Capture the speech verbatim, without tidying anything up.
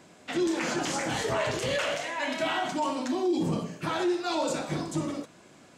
Do is just stay right here, and God's going to move. How do you know? As I come to the